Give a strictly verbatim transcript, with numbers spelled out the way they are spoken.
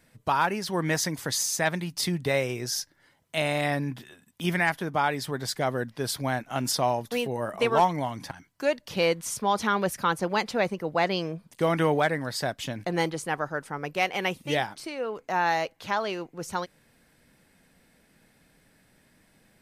Bodies were missing for seventy-two days, and even after the bodies were discovered, this went unsolved I mean, for a long, long time. Good kids, small town Wisconsin, went to, I think, a wedding. Going to a wedding reception. And then just never heard from again. And I think, yeah. too, uh, Kelly was telling